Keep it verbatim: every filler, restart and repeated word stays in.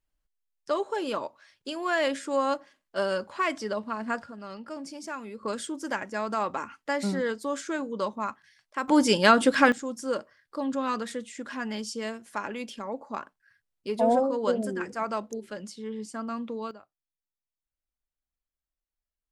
都会有，因为说，呃，会计的话，它可能更倾向于和数字打交道吧。但嗯。是做税务的话，它不仅要去看数字，更重要的是去看那些法律条款，也就是和文字打哦。交道部分其实是相当多的。